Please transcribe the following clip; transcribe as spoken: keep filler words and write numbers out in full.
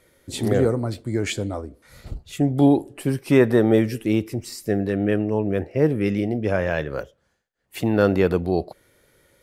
Şimdi biliyorum, azıcık bir görüşlerini alayım. Şimdi bu Türkiye'de mevcut eğitim sisteminden memnun olmayan her velinin bir hayali var. Finlandiya'da bu okul